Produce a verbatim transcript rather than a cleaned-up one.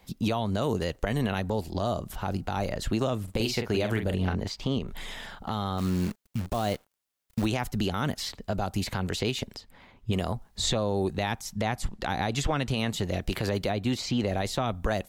y'all know that Brendan and I both love Javi Baez. We love basically, basically everybody, everybody on this team. Um, but we have to be honest about these conversations, you know? So that's, that's, I, I just wanted to answer that because I, I do see that. I saw Brett